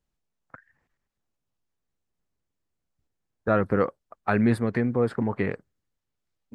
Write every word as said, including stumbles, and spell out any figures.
Claro, pero al mismo tiempo es como que